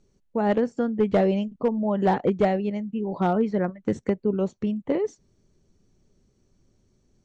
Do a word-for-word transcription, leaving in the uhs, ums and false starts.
Cuadros donde ya vienen como la, ya vienen dibujados y solamente es que tú los pintes.